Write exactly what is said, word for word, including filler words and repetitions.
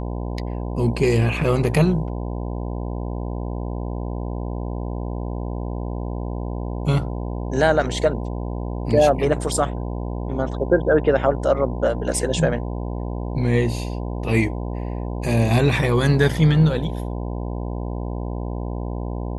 اوكي، الحيوان ده كلب؟ ها؟ لا لا مش كلب. مش كده باقي لك كلب. فرصة واحدة. ما تخاطرش قوي كده، حاول تقرب بالأسئلة شوية منه. ماشي طيب. آه هل الحيوان ده فيه منه أليف؟